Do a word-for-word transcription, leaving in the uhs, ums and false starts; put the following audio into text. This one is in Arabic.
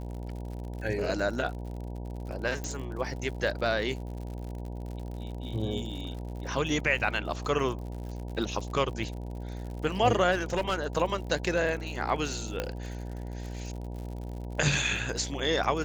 ايوه لا لا لازم الواحد يبدأ بقى ايه يحاول يبعد عن الافكار الافكار دي بالمره يعني. طالما طالما انت كده يعني عاوز اسمه ايه عاوز